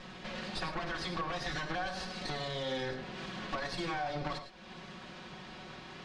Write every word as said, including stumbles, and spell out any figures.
Ya cuatro o cinco meses atrás eh, parecía imposible.